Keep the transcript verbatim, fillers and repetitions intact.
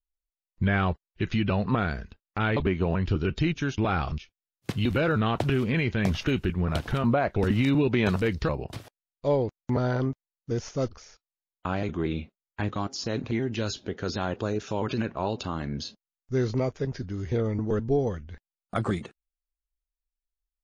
Now, if you don't mind, I'll be going to the teacher's lounge. You better not do anything stupid when I come back or you will be in big trouble. Oh, man, this sucks. I agree. I got sent here just because I play Fortnite at all times. There's nothing to do here and we're bored. Agreed.